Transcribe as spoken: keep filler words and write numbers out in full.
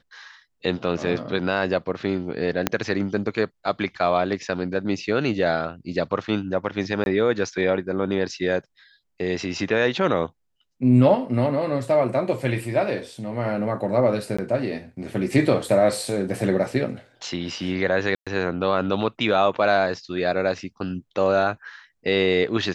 Entonces, pues Ah, nada, ya por fin era el tercer intento que aplicaba al examen de admisión y ya, y ya por fin, ya por fin se me dio, ya estoy ahorita en la universidad. Eh, sí, sí te había dicho o no. no, no, no, no estaba al tanto. Felicidades. No me, no me acordaba de este detalle. Te felicito, estarás eh, de celebración. Sí, sí, gracias, gracias. Ando, ando motivado para estudiar ahora sí con toda. Eh, uy,